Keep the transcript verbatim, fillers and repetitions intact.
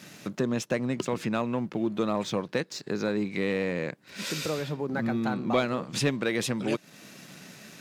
temes tècnics al final no hem pogut donar el sorteig, és a dir que... Sempre hagués pogut anar cantant. Mm, bueno, sempre haguéssim pogut.